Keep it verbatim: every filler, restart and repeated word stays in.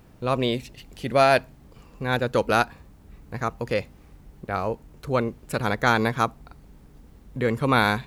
รอบนี้คิดว่าน่าจะจบแล้วนะครับโอเคเดี๋ยวทวนสถานการณ์นะครับเดินเข้ามา